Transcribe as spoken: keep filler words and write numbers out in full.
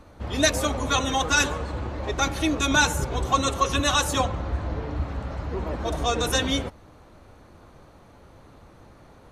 L'inaction gouvernementale est un crime de masse contre notre génération, contre nos amis.